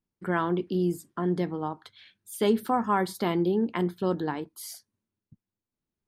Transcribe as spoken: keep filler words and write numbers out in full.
ground is undeveloped, safe for hard standing and floodlights.